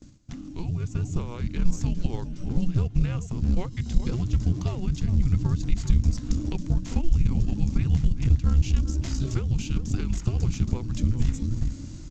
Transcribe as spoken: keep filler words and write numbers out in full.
O S S I and SOLAR will help NASA market to eligible college and university students a portfolio of available internships, fellowships, and scholarship opportunities.